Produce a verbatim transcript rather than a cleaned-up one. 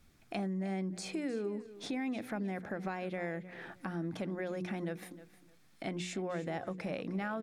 And then two, hearing it from their provider um, can really kind of ensure that, okay, now